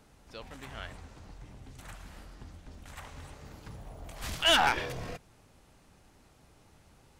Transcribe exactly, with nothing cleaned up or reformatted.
Still from behind. Ah!